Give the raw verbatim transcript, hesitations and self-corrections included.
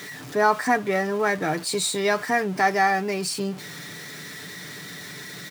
不要看别人的外表，其实要看大家的内心。